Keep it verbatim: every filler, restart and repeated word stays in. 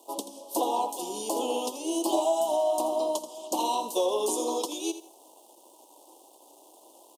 For people we love and those who need